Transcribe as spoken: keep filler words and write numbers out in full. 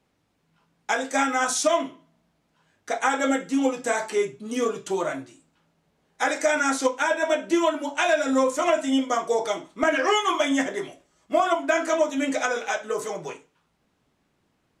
alkana som ka adama dingol take niol torandi alkana som adama dingol mu alala lo fengati nyimban ko kan mal'un man yahdimu molum danka moti minka alal lo feng boy